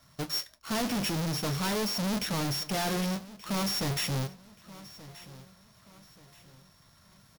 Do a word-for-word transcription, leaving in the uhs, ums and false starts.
Hydrogen has the highest neutron scattering cross-section.